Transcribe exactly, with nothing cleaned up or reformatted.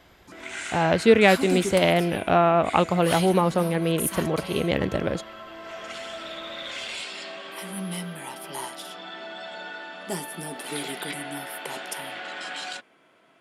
syrjäytymiseen, alkoholi- ja huumausongelmiin, itsemurhiin, mielenterveys. That's not really good enough, Captain.